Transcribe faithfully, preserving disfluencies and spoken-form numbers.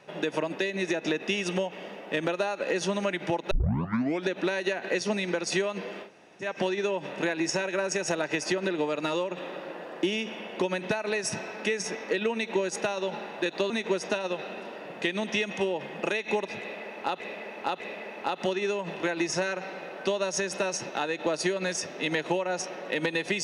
de frontenis, de atletismo. En verdad es un número importante. El voleibol de playa es una inversión que se ha podido realizar gracias a la gestión del gobernador, y comentarles que es el único estado, de todo único estado, que en un tiempo récord ha, ha, ha podido realizar todas estas adecuaciones y mejoras en beneficio